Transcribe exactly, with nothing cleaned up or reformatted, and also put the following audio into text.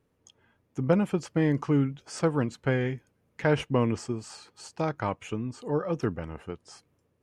The benefits may include severance pay, cash bonuses, stock options, or other benefits.